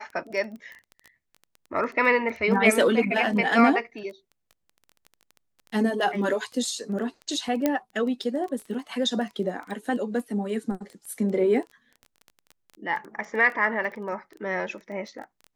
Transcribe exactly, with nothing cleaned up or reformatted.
تحفة بجد. معروف كمان ان الفيوم انا عايزه بيعملوا اقول فيها لك بقى حاجات ان من النوع ده انا كتير. انا لا ما ايوه روحتش ما روحتش حاجه قوي كده، بس روحت حاجه شبه كده. عارفه القبه السماويه في مكتبه اسكندريه؟ لا، سمعت عنها لكن ما رحت ما شفتهاش، لا.